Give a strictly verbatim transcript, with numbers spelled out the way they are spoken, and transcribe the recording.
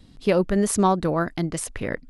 He opened the small door and disappeared.